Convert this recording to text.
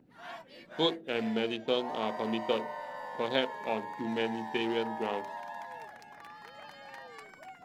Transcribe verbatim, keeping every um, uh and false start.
Food and medicine are permitted, perhaps on humanitarian grounds.